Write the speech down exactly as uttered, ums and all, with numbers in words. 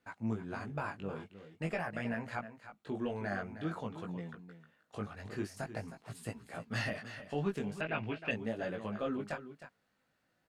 หลักหมื่นล้านบาทเลยในกระดาษใบนั้นครับถูกลงนามด้วยคนคนหนึ่งคนคนนั้นคือซัดดัมฮุสเซนครับพอพูดถึงซัดดัมฮุสเซนเนี่ยหลายๆคนก็รู้จัก